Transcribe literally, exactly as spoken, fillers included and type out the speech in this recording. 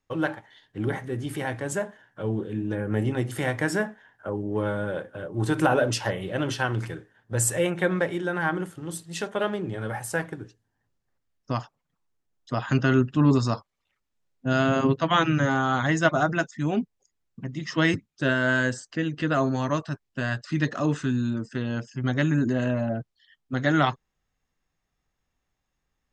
اقول لك الوحده دي فيها كذا، او المدينه دي فيها كذا، او آه، وتطلع لا مش حقيقي. انا مش هعمل كده، بس ايا كان بقى ايه اللي انا هعمله في النص، دي شطاره مني، انا بحسها كده. صح. صح، انت اللي بتقوله ده صح. آه وطبعا آه عايز ابقى اقابلك في يوم، اديك شويه آه سكيل كده او مهارات هت- هتفيدك قوي في ال- في في مجال ال- آه، مجال